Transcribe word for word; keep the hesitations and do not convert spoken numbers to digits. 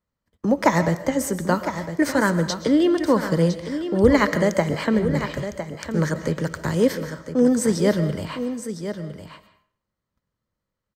مكعبات تاع الزبده، الفرامج اللي متوفرين والعقده تاع الحمل مليح. نغطي بالقطايف ونزير مليح.